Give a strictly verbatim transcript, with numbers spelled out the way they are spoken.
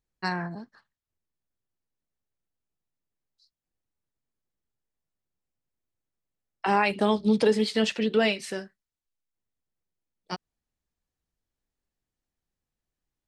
Ah, ah, então não transmite nenhum tipo de doença.